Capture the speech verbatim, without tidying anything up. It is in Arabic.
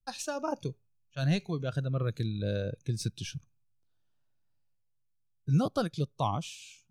حساباته، عشان هيك هو بياخدها مرة كل كل ست شهور. النقطة الثلاثة عشر